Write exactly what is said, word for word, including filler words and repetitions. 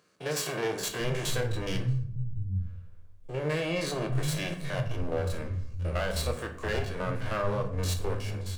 Yesterday the stranger said to me, "You may easily perceive, Captain Walton, that I have suffered great and unparalleled misfortunes.